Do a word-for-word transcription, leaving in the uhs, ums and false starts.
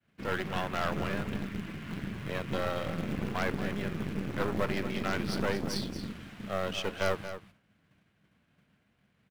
thirty mile an hour wind. And uh, in my opinion, everybody in the United States uh, should have